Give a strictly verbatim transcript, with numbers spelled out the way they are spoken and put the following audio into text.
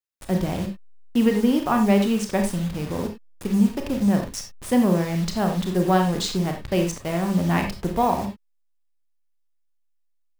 a day, he would leave on Reggie's dressing table significant notes, similar in tone to the one which she had placed there on the night of the ball.